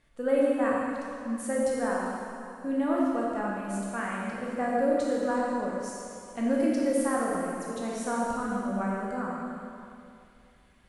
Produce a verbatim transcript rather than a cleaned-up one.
The lady laughed, and said to Ralph, Who knoweth what thou mayst find, if thou go to the Black Horse, and look into the saddle-bags which I saw upon him a while agone?